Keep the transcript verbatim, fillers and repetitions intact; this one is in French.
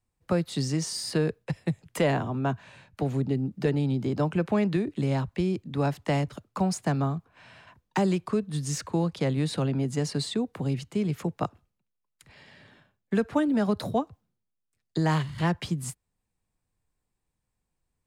pas utiliser ce terme pour vous donner une idée. Donc, le point deux, les R P doivent être constamment à l'écoute du discours qui a lieu sur les médias sociaux pour éviter les faux pas. Le point numéro trois, la rapidité.